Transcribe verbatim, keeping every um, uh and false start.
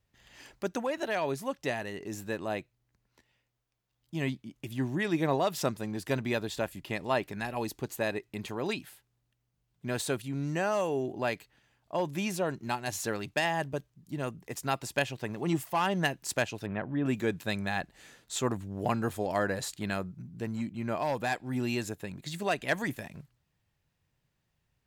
But the way that I always looked at it is that, like, you know, if you're really going to love something, there's going to be other stuff you can't like, and that always puts that into relief. You know, so if you know, like, oh, these are not necessarily bad, but, you know, it's not the special thing. That when you find that special thing, that really good thing, that sort of wonderful artist, you know, then you, you know, oh, that really is a thing. Because if you like everything,